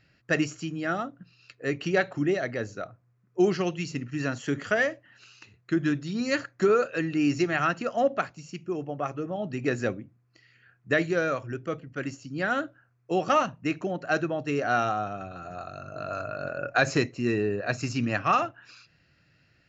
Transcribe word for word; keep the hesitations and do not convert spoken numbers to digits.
palestinien euh, qui a coulé à Gaza. Aujourd'hui, ce n'est plus un secret que de dire que les Émiratis ont participé au bombardement des Gazaouis. D'ailleurs, le peuple palestinien aura des comptes à demander à, à, cette, à ces Émirats